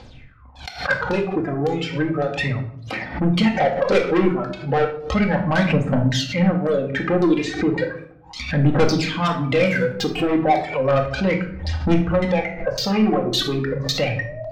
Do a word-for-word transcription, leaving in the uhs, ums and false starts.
Click with a raised reverb tone. We get that quick reverb by putting up microphones in a row together with a speaker. And because it's hard and dangerous to play back a loud click, we play back a sideways sweep instead.